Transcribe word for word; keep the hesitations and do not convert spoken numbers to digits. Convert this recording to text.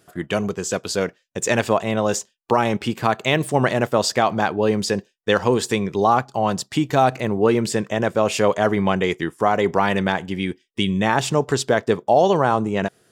if you're done with this episode. It's N F L analyst Brian Peacock and former N F L scout Matt Williamson. They're hosting Locked On's Peacock and Williamson N F L show every Monday through Friday. Brian and Matt give you the national perspective all around the N F L.